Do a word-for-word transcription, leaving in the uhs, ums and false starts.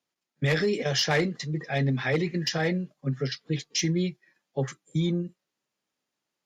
Mary erscheint mit einem Heiligenschein und verspricht Jimmy, auf ihn